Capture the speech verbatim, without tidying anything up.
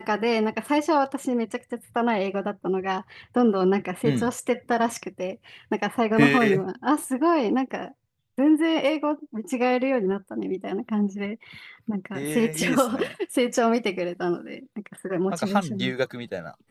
中で、なんか最初は私めちゃくちゃ拙い英語だったのが、どんどんなんか成長うん。してったらしくて、なんか最後への方にえ。は、あ、すごい、なんか全然英語見違えるようになったね、みたいな感じで、なんか成ええ、いい長、ですね。成長を見てくれたので、なんかすごいモなんかチベーションに。半留学みたいな。